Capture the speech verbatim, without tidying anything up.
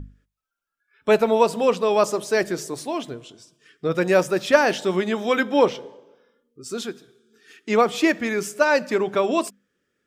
Поэтому, возможно, у вас обстоятельства сложные в жизни, но это не означает, что вы не в воле Божьей. Вы слышите? И вообще перестаньте руководствоваться